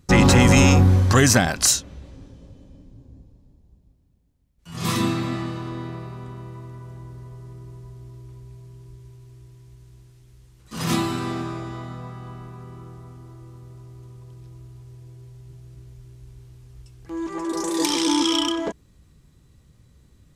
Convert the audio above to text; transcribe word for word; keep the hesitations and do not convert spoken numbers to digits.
D T V presents.